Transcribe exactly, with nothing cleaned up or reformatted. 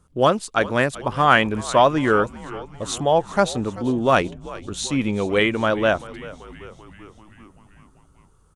Once I glanced behind and saw the earth, a small crescent of blue light, receding away to my left.